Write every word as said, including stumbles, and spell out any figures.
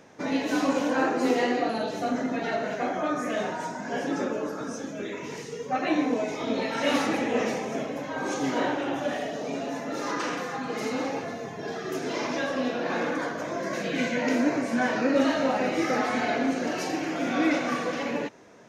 Знаю,